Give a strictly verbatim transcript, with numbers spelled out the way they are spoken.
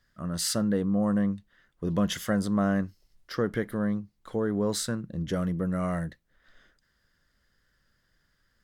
on a Sunday morning with a bunch of friends of mine, Troy Pickering, Corey Wilson, and Johnny Bernard.